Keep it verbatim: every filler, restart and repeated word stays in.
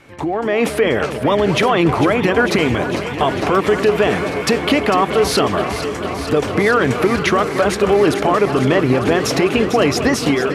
Gourmet fare while enjoying great entertainment. A perfect event to kick off the summer. The Beer and Food Truck Festival is part of the many events taking place this year